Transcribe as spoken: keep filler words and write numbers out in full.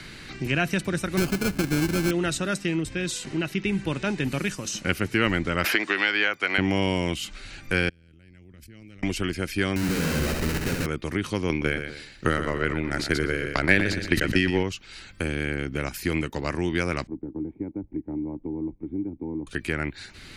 Gracias por estar con nosotros, porque dentro de unas horas tienen ustedes una cita importante en Torrijos. Efectivamente, a las cinco y media tenemos eh, la inauguración de la musealización de la Colegiata de Torrijos, donde va a haber una serie de paneles explicativos eh, de la acción de Covarrubia, de la propia Colegiata, explicando a todos los presentes, a todos los que quieran